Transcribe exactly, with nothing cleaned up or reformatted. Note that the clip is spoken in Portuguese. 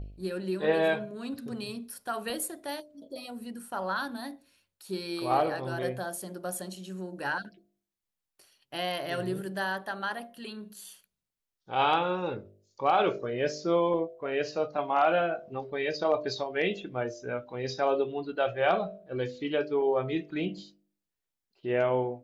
E eu li um livro É, muito bonito, talvez você até tenha ouvido falar, né? Que claro, agora também. está sendo bastante divulgado. É, é o livro Uhum. da Tamara Klink. Ah, claro, conheço, conheço a Tamara, não conheço ela pessoalmente, mas eh, conheço ela do mundo da vela. Ela é filha do Amir Klink, que é o